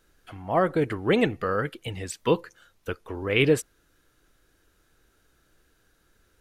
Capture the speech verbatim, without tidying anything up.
Margaret Ringenberg in his book The Greatest